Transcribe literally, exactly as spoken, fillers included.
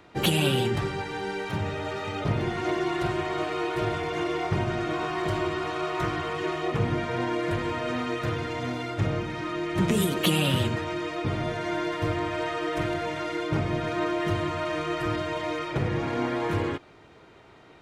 Game. B game.